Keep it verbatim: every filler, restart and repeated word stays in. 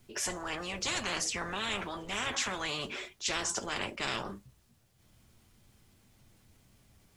And when you do this, your mind will naturally just let it go.